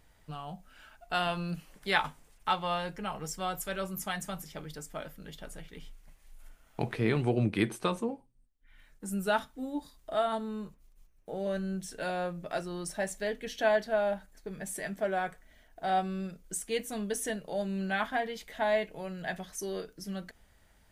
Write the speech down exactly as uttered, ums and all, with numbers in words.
Genau. Ähm, ja, aber genau, das war zweitausendzweiundzwanzig habe ich das veröffentlicht tatsächlich. Okay, und worum geht's da so? Das ist ein Sachbuch ähm, und äh, also es heißt Weltgestalter ist beim S C M Verlag. Ähm, es geht so ein bisschen um Nachhaltigkeit und einfach so, so eine